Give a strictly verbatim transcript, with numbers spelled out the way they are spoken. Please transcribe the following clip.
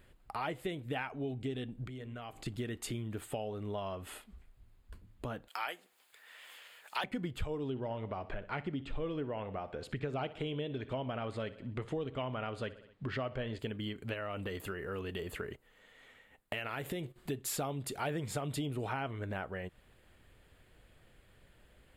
I think that will get it, be enough to get a team to fall in love. But I I could be totally wrong about Penny. I could be totally wrong about this because I came into the combine. I was like, before the combine, I was like, Rashad Penny's going to be there on day three, early day three. And I think that some, t- I think some teams will have him in that range.